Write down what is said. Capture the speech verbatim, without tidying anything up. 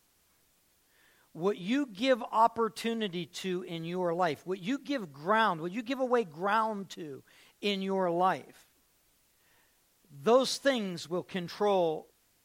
what you give opportunity to in your life, what you give ground, what you give away ground to in your life, those things will control